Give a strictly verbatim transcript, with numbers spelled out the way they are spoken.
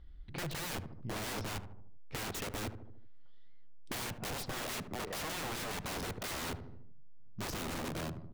Good job. Yeah, that was a good chipper. Yeah, I just thought, I, I don't know why I was like, uh, this is really good.